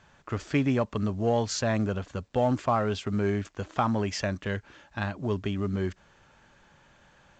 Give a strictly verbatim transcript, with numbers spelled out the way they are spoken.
graffiti up on the wall saying that if the bonfire is removed, the family centre uh, will be removed.